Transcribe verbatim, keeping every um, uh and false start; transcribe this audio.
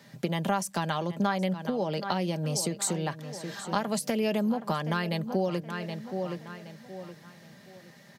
Pinen raskaana ollut nainen kuoli aiemmin syksyllä. Arvostelijoiden mukaan nainen kuoli